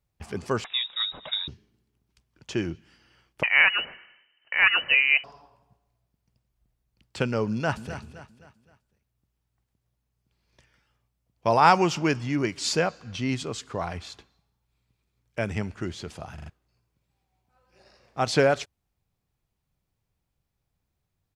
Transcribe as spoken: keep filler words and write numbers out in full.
In first two, to know nothing while I was with you except Jesus Christ and him crucified. I'd say that's